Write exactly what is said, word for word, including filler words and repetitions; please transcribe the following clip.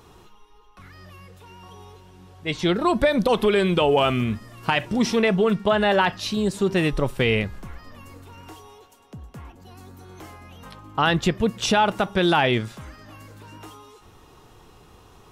Deci rupem totul în două. Hai, puși un nebun până la cinci sute de trofee. A început cearta pe live.